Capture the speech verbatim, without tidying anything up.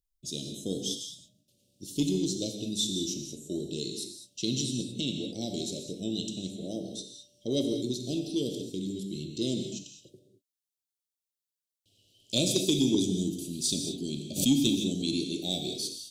January first. The figure was left in the solution for four days. Changes in the paint were obvious after only twenty-four hours. However, it was unclear if the figure was being damaged. As the figure was removed from the simple green, a few things were immediately obvious.